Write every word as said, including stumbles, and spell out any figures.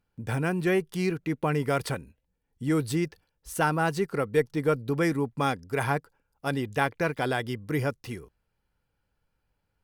धनञ्जय कीर टिप्पणी गर्छन्, यो जीत सामाजिक र व्यक्तिगत दुवै रूपमा ग्राहक अनि डाक्टरका लागि बृहत् थियो।